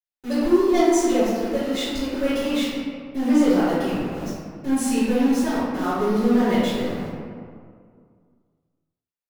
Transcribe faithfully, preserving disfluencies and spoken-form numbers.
The group then suggested that he should take a vacation and visit other kingdoms and see for himself how things were managed there.